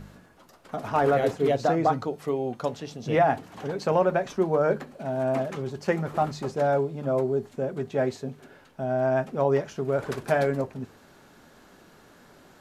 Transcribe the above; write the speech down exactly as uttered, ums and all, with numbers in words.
at high level through the season. You had that back up through consistency. Yeah, but it's a lot of extra work. Uh, there was a team of fanciers there, you know, with uh, with Jason. Uh, all the extra work of the pairing up and the